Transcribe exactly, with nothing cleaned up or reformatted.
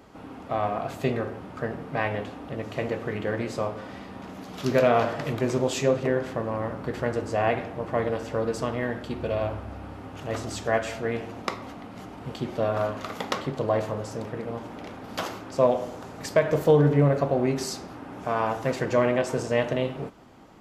uh, a fingerprint magnet, and it can get pretty dirty. So we got an invisible shield here from our good friends at Zag. We're probably going to throw this on here and keep it uh, nice and scratch free, and keep the keep the life on this thing pretty well. So expect the full review in a couple weeks. Uh, thanks for joining us. This is Anthony.